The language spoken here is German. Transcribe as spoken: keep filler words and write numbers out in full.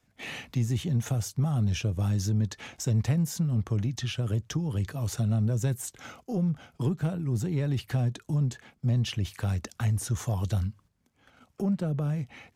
die sich in fast manischer Weise mit Sentenzen und politischer Rhetorik auseinandersetzt, um rückhaltlose Ehrlichkeit und Menschlichkeit einzufordern. Und dabei